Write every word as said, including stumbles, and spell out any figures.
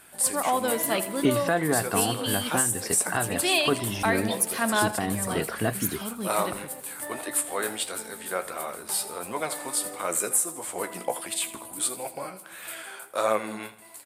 Il fallut attendre la fin de cette averse prodigieuse qui peint d'être lapidée. Und ich freue mich, dass er wieder da ist. Nur ganz kurz ein paar Sätze, bevor ich ihn auch richtig begrüße nochmal.